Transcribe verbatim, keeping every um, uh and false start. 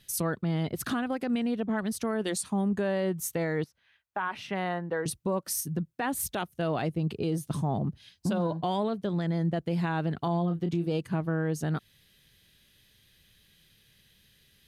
assortment. It's kind of like a mini department store. There's home goods, there's fashion, there's books. The best stuff, though, I think, is the home. So mm-hmm. all of the linen that they have and all of the duvet covers and